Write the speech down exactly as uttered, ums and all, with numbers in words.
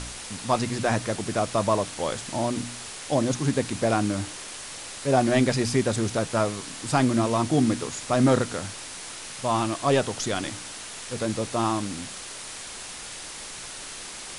varsinkin sitä hetkeä, kun pitää ottaa valot pois. On, on joskus itsekin pelännyt, pelännyt, enkä siis siitä syystä, että sängyn alla on kummitus tai mörkö, vaan ajatuksiani. Joten tota,